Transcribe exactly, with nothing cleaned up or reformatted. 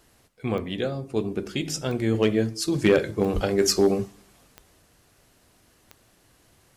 Immer wieder wurden Betriebsangehörige zu Wehrübungen eingezogen.